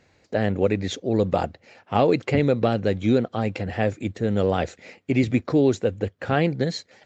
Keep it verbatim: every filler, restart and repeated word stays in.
understand what it is all about, how it came about that you and I can have eternal life. It is because that the kindness